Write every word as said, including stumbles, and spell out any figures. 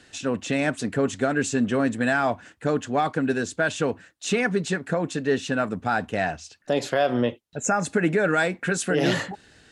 national champs, and Coach Gunderson joins me now. Coach, welcome to this special championship coach edition of the podcast. Thanks for having me. That sounds pretty good, right? Christopher yeah. Newport